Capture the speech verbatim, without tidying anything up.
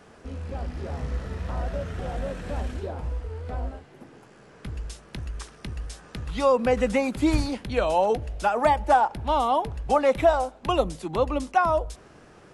Yo, Major Deity. Yo. Nak rap tak? Mau. Boleh ke? Belum, cuba belum tahu.